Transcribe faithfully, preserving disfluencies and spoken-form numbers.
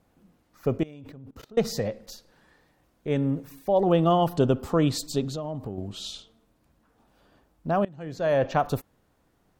for being complicit in following after the priest's examples. Now in Hosea chapter